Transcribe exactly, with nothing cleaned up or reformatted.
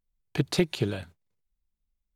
particular.